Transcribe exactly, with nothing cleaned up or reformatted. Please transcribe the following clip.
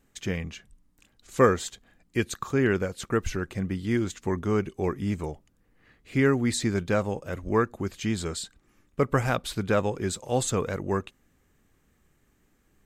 exchange. First, it's clear that Scripture can be used for good or evil. Here we see the devil at work with Jesus, but perhaps the devil is also at work